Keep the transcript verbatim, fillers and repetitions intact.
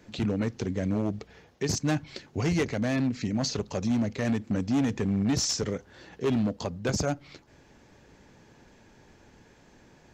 كيلومتر جنوب إسنا. وهي كمان في مصر القديمة كانت مدينة النسر المقدسة.